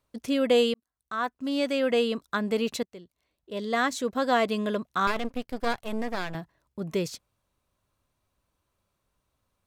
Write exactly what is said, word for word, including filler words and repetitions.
വിശുദ്ധിയുടെയും ആത്മീയതയുടെയും അന്തരീക്ഷത്തിൽ എല്ലാ ശുഭകാര്യങ്ങളും ആരംഭിക്കുക എന്നതാണ് ഉദ്ദേശ്യം.